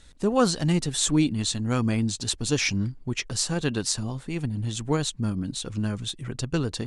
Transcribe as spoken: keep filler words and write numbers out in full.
There was a native sweetness in Romaine's disposition which asserted itself even in his worst moments of nervous irritability.